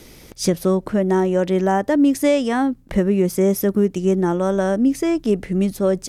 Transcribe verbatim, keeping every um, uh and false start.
Shepso Kuna Yorila, the Mixe Yang Pepe Yose Seku Digi Nalola, Mixe Gi Pumi So